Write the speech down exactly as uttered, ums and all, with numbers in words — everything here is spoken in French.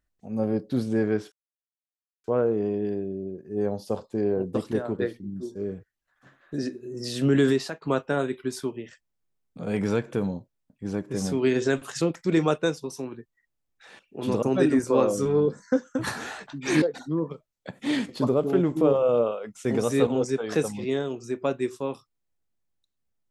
On avait tous des Vespa et, et on sortait on dès que les cours finissaient. Je, je me levais chaque matin avec le sourire. Exactement. Exactement. Le sourire. J'ai l'impression que tous les matins se ressemblaient. On tu entendait les oiseaux. Chaque jour. Tu te rappelles ou pas que c'est grâce à moi? On faisait presque rien, on faisait pas d'efforts.